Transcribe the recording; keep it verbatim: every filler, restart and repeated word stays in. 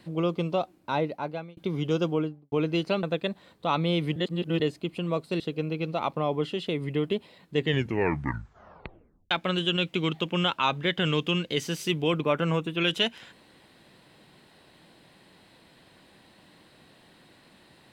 গুলো কিন্তু আগে আমি একটি ভিডিওতে বলে বলে দিয়েছিলাম দেখেন। তো আমি এই ভিডিও ডেসক্রিপশন বক্সে সেখান থেকে কিন্তু আপনারা অবশ্যই সেই ভিডিওটি দেখে নিতে পারবেন। আপনাদের জন্য একটি গুরুত্বপূর্ণ আপডেট, নতুন এসএসসি বোর্ড গঠন হতে চলেছে।